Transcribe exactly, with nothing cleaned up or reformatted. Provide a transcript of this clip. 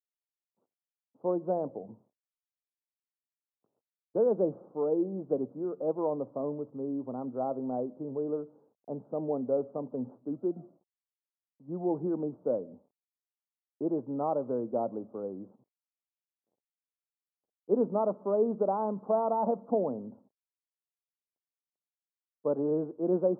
For example, there is a phrase that if you're ever on the phone with me when I'm driving my eighteen-wheeler and someone does something stupid, you will hear me say, it is not a very godly phrase. It is not a phrase that I am proud I have coined, but it is, it is a